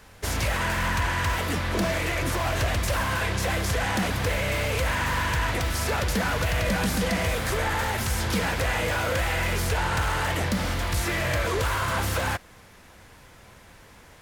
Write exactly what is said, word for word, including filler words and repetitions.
Waiting for the time to take me in. So tell me your secrets, give me a reason to offer.